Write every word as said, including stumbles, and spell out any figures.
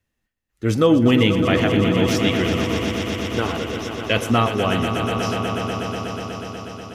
There's no winning by having the most sneakers. No, that's not why.